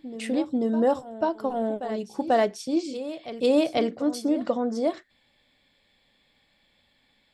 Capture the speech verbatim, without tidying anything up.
ne tulipe meurt ne pas meurt pas quand quand on coupe à on la les coupe à tige la tige et elle et continue elle de continue de grandir grandir